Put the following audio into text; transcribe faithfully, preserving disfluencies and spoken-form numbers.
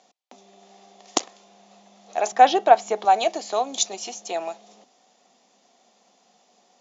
расскажи про все планеты солнечной системы